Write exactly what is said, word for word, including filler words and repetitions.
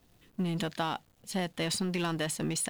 niin tota, se, että jos on tilanteessa, missä